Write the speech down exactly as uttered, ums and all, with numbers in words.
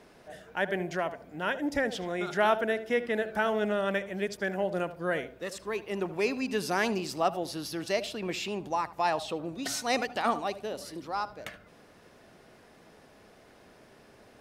I've been dropping it, not intentionally, dropping it, kicking it, pounding on it, and it's been holding up great. That's great. And the way we design these levels is there's actually machine block files. So when we slam it down like this and drop it,